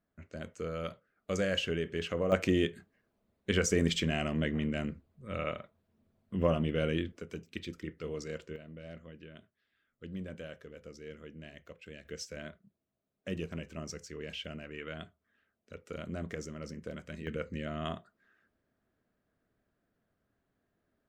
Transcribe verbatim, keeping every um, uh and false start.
Tehát az első lépés, ha valaki, és ezt én is csinálom meg minden valamivel, tehát egy kicsit kriptóhoz értő ember, hogy, hogy mindent elkövet azért, hogy ne kapcsolják össze egyetlen egy tranzakcióját se a nevével. Tehát nem kezdem el az interneten hirdetni a